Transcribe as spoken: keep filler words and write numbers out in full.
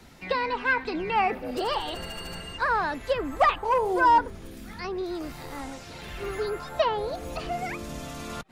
Gonna have to nerf this. Oh, get wrecked, scrub. I mean, uh, wink face.